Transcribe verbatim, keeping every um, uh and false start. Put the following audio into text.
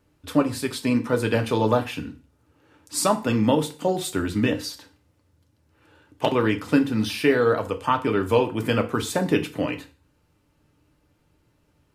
the twenty sixteen presidential election, something most pollsters missed. Hillary Clinton's share of the popular vote within a percentage point.